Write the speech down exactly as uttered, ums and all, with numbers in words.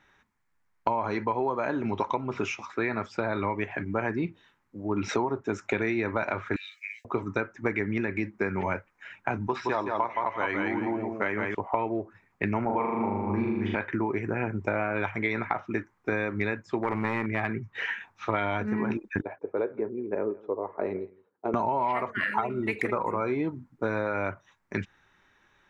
اه، هيبقى هو بقى اللي متقمص الشخصية نفسها اللي هو بيحبها دي، والصور التذكارية بقى في الموقف ده بتبقى جميلة جدا، وهتبصي على الفرحة في عيونه وفي عيون صحابه ان هم برضه مبهورين بشكله. ايه ده، انت احنا جايين حفلة ميلاد سوبرمان يعني. فهتبقى مم. الاحتفالات جميلة قوي بصراحة يعني. انا اه اعرف حلو محل كده فكرة. قريب، آه،